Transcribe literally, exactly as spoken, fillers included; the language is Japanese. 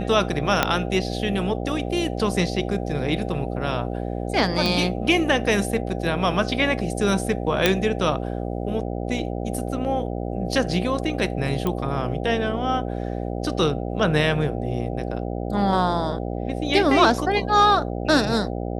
ネットワークでまあ安定した収入を持っておいて挑戦していくっていうのがいると思うから、そうやね、まあ、現段階のステップっていうのはまあ間違いなく必要なステップを歩んでるとは思っていつつも、じゃあ事業展開って何しようかなみたいなのはちょっとまあ悩むよね。なんかあ別にやりたいことでもまあそれがうんうん